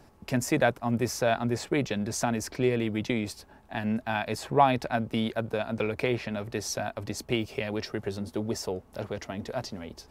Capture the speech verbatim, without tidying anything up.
You can see that on this uh, on this region, the sun is clearly reduced, and uh, it's right at the at the at the location of this uh, of this peak here, which represents the whistle that we're trying to attenuate.